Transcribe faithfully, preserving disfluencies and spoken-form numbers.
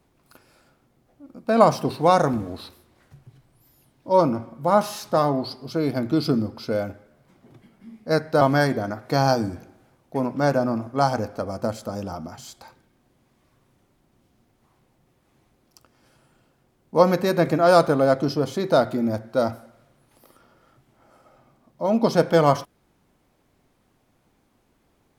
Pelastusvarmuus on vastaus siihen kysymykseen, että meidän käy, kun meidän on lähdettävä tästä elämästä. Voimme tietenkin ajatella ja kysyä sitäkin, että onko se pelastus